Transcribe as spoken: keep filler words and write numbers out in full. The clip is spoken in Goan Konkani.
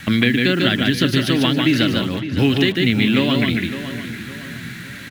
आंबेडकर राज्यसभेचो वांगडी जातालो, भोवतेक नेमिल्लो वांगडी.